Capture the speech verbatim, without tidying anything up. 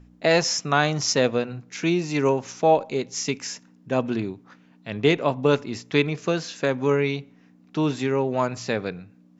S nine seven three zero four eight six W and date of birth is twenty first February two zero one seven